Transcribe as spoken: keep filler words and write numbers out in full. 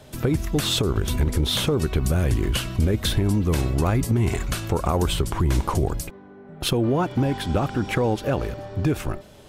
Faithful service and conservative values makes him the right man for our Supreme Court. So what makes Doctor Charles Elliott different?